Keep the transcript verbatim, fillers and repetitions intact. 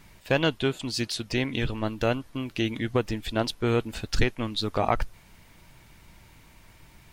Ferner dürfen sie zudem ihre Mandanten gegenüber den Finanzbehörden vertreten und sogar Akten